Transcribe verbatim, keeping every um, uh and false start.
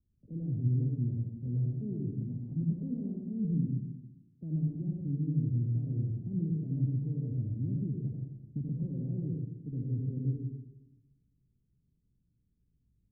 eläinsuojelulakia ollaan uudistamassa. Mutta kuunnellaan ensin tämä Jasmin Niemisen tarina. Hän nimittäin nosti koiransa netistä, mutta koira oli, kuten tuossa jo